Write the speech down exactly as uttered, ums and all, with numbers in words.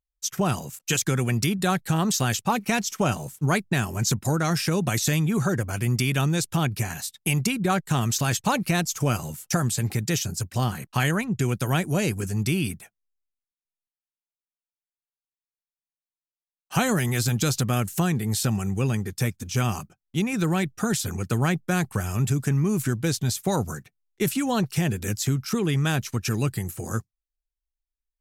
It's twelve. Just go to Indeed.com slash podcast twelve right now and support our show by saying you heard about Indeed on this podcast. Indeed.com slash podcast twelve. Terms and conditions apply. Hiring? Do it the right way with Indeed. Hiring isn't just about finding someone willing to take the job. You need the right person with the right background who can move your business forward. If you want candidates who truly match what you're looking for,